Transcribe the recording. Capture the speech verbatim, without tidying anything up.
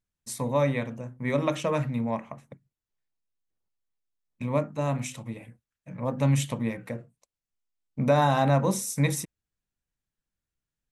الصغير ده بيقول لك شبه نيمار حرفيا. الواد ده مش طبيعي. الواد ده مش طبيعي بجد. ده انا بص نفسي.